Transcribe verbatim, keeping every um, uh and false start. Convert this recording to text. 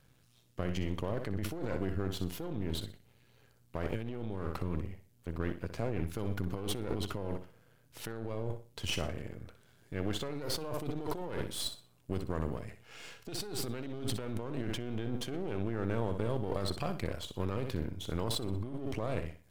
by Gene Clark, and before that we heard some film music by Ennio Morricone, the great Italian film composer, that was called Farewell to Cheyenne. And we started that set off with the McCoys with Runaway. This is The Many Moods of Ben Varney you're tuned into, and we are now available as a podcast on iTunes and also Google Play